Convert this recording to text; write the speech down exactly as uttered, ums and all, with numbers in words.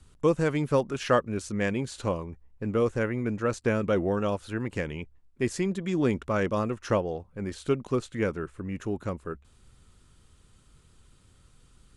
Both having felt the sharpness of Manning's tongue, and both having been dressed down by Warrant Officer McKenney, they seemed to be linked by a bond of trouble, and they stood close together for mutual comfort.